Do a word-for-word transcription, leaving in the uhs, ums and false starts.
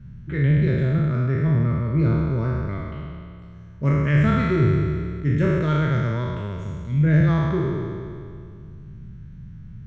कि नहीं किया जाए ना, देखा होगा कभी आपको आज पड़ा। और ऐसा भी तो कि जब कार्य का दबाव थोड़ा सा कम रहेगा आपको